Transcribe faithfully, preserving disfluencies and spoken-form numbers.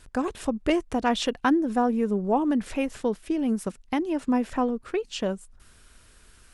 God forbid that I should undervalue the warm and faithful feelings of any of my fellow creatures.